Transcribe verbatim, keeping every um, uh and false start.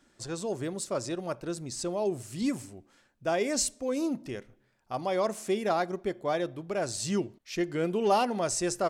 Nós resolvemos fazer uma transmissão ao vivo da Expo Inter, a maior feira agropecuária do Brasil. Chegando lá numa sexta